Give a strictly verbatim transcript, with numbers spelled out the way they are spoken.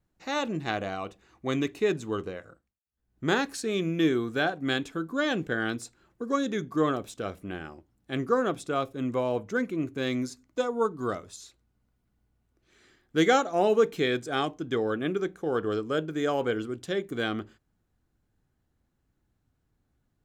hadn't had out when the kids were there. Maxine knew that meant her grandparents were going to do grown-up stuff now, and grown-up stuff involved drinking things that were gross. They got all the kids out the door and into the corridor that led to the elevators that would take them